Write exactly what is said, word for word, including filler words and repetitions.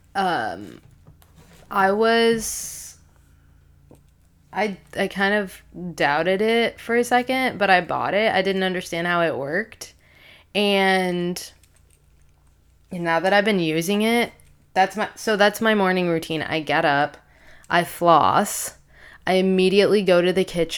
Um, I was, I, I kind of doubted it for a second, but I bought it. I didn't understand how it worked. And now that I've been using it, that's my, so that's my morning routine. I get up, I floss, I immediately go to the kitchen